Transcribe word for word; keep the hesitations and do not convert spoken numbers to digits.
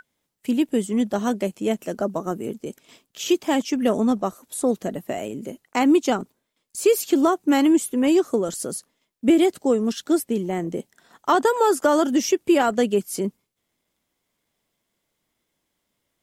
Filip özünü daha qətiyyətlə qabağa verdi. Kişi təəccüblə ona baxıb sol tərəfə əyildi. Əmican, siz ki, lap mənim üstümə yıxılırsınız. Beret qoymuş qız dilləndi. Adam az qalır düşüb piyada getsin.